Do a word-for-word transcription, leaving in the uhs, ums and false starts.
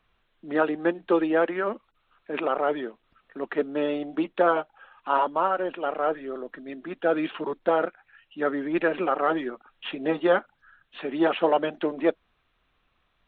mi alimento diario es la radio. Lo que me invita a amar es la radio. Lo que me invita a disfrutar y a vivir es la radio. Sin ella sería solamente un día